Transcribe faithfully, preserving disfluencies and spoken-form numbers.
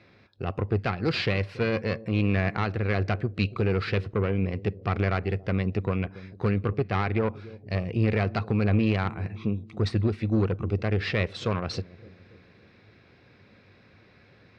la proprietà e lo chef. Eh, in altre realtà più piccole lo chef probabilmente parlerà direttamente con, con il proprietario. Eh, in realtà come la mia, eh, queste due figure, proprietario e chef, sono la